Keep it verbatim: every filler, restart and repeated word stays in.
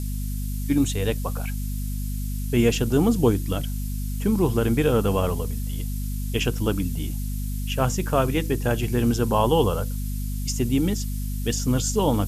Gülümseyerek bakar. Ve yaşadığımız boyutlar, tüm ruhların bir arada var olabildiği, yaşatılabildiği, şahsi kabiliyet ve tercihlerimize bağlı olarak istediğimiz ve sınırsız olana